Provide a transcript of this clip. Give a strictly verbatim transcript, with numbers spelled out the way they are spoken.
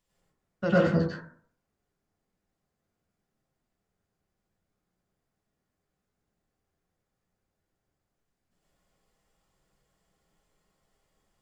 Perfecto.